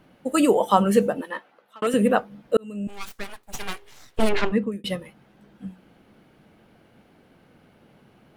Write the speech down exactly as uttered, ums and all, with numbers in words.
กูก็อยู่กับความรู้สึกแบบนั้นอะความรู้สึกที่แบบเออมึงรักแฟนกูใช่ไหมมึงยังทำให้กูอยู่ใช่ไหม